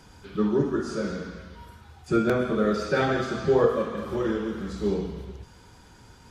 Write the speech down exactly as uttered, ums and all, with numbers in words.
the Rupert Center, to them for their astounding support of Concordia Lutheran School.